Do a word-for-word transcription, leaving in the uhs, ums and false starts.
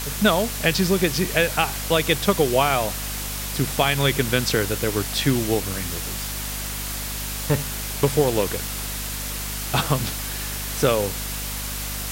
No, and she's looking, she, uh, like it took a while to finally convince her that there were two Wolverine movies before Logan. Um, so,